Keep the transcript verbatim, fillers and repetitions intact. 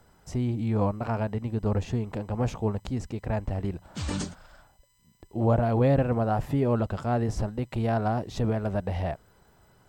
iyo naqaqa dhiniga doorashooyinka ka mashquulna kiiska Ikraan Tahliil weerar madaafi oo la ka qaaday saldhig yaala Shabeellada Dhexe